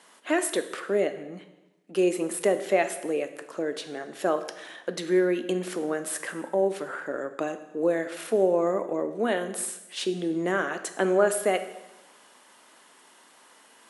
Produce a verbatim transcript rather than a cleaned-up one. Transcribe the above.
Hester Prynne, gazing steadfastly at the clergyman, felt a dreary influence come over her, but wherefore or whence she knew not, unless that